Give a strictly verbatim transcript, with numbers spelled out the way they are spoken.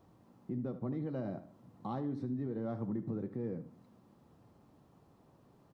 இந்த பணிகளை ஆய்வு செஞ்சு விரைவாக முடிப்பதற்கு